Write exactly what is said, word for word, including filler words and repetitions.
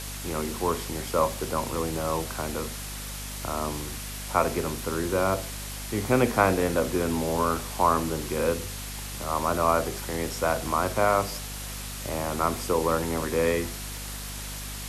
you know, your horse and yourself that don't really know kind of um, how to get them through that, you're going to kind of end up doing more harm than good. Um, I know I've experienced that in my past, and I'm still learning every day.